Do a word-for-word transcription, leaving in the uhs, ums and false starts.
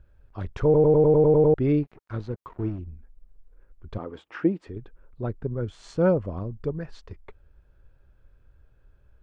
I told big as a queen, but I was treated like the most servile domestic.